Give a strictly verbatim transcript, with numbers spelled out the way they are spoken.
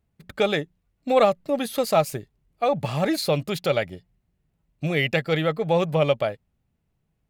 କଲେ ମୋର ଆତ୍ମବିଶ୍ୱାସ ଆସେ ଆଉ ଭାରି ସନ୍ତୁଷ୍ଟ ଲାଗେ । ମୁଁ ଏଇଟା କରିବାକୁ ବହୁତ ଭଲପାଏ ।